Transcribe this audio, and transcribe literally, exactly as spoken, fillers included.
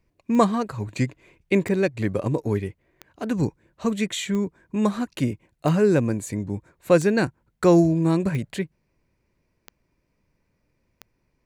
ꯃꯍꯥꯛ ꯍꯧꯖꯤꯛ ꯏꯟꯈꯠꯂꯛꯂꯤꯕ ꯑꯃ ꯑꯣꯏꯔꯦ ꯑꯗꯨꯕꯨ ꯍꯧꯖꯤꯛꯁꯨ ꯃꯍꯥꯛꯀꯤ ꯑꯍꯜ-ꯂꯃꯟꯁꯤꯡꯕꯨ ꯐꯖꯅ ꯀꯧ ꯉꯥꯡꯕ ꯍꯩꯇ꯭ꯔꯤ꯫